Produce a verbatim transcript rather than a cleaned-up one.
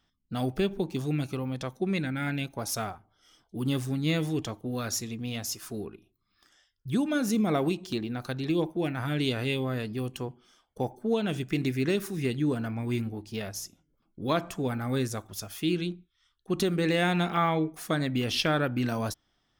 na upepo ukivuma kilomita kumi na nane kwa saa. Unyevunyevu utakuwa asilimia sifuri. Juma zima la wiki linakadiriwa kuwa na hali ya hewa ya joto kwa kuwa na vipindi virefu vya jua na mawingu kiasi. Watu wanaweza kusafiri, kutembeleana au kufanya biashara bila wasiwasi.